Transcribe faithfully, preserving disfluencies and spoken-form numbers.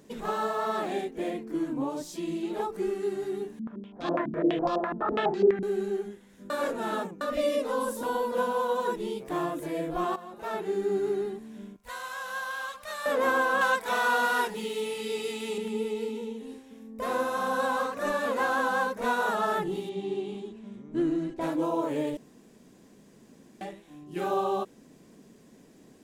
生えてくも白く花火のそに風渡る高らかに高らかに歌声よ